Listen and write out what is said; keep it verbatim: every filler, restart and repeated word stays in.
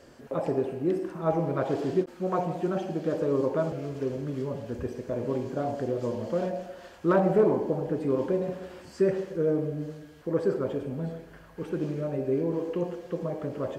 Față de sud-est, ajung în acest zi. Vom achiziționa și pe piața europeană în jur de un milion de teste care vor intra în perioada următoare. La nivelul comunității europene se um, folosesc la acest moment o sută de milioane de euro, tot, tocmai pentru acest